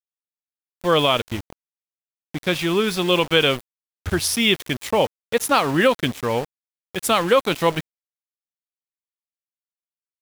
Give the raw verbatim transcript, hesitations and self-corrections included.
for a lot of people because you lose a little bit of perceived control. It's not real control. It's not real control because